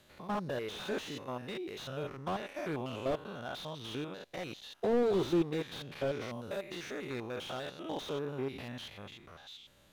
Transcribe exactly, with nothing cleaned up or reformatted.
Monday thirtieth by me, it's another my everyone's welcome, and that's on Zoom at eight. All Zoom meetings and codes on the Vegas Radio website, and also in the weekends.